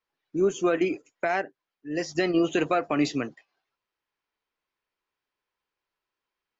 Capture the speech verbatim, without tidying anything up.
Usually far less than used for punishment.